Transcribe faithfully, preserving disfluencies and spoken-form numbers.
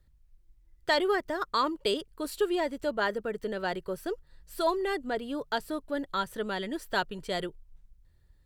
తరువాత ఆమ్టే కుష్ఠువ్యాధితో బాధపడుతున్న వారి కోసం సోమ్నాథ్ మరియు అశోక్వన్ ఆశ్రమాలను స్థాపించారు.